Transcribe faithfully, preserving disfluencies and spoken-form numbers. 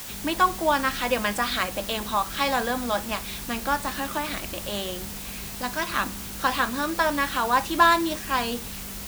ไม่ต้องกลัวนะคะเดี๋ยวมันจะหายไปเองพอไข้เราเริ่มลดเนี่ยมันก็จะค่อยๆหายไปเองแล้วก็ถามขอถามเพิ่มเติมนะคะว่าที่บ้านมีใคร